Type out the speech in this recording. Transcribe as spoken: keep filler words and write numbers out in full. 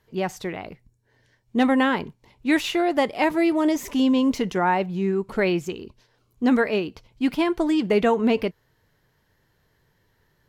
yesterday. Number nine, you're sure that everyone is scheming to drive you crazy. Number eight, you can't believe they don't make a